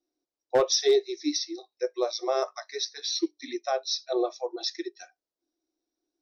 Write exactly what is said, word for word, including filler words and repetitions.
Pot ser difícil de plasmar aquestes subtilitats en la forma escrita.